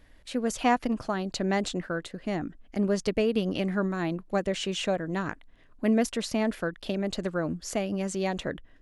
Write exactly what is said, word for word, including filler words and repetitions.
She was half inclined to mention her to him, and was debating in her mind whether she should or not, when Mister Sandford came into the room, saying as he entered,